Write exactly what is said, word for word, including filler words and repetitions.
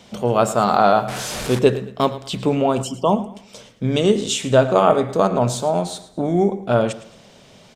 On trouvera ça euh, peut-être un petit peu moins excitant, mais je suis d'accord avec toi dans le sens où euh,